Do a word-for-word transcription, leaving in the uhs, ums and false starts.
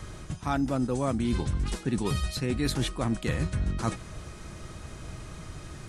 한반도와 미국 그리고 세계 소식과 함께 각